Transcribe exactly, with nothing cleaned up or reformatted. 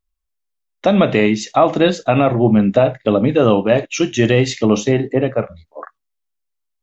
Tanmateix, altres han argumentat que la mida del bec suggereix que l'ocell era carnívor.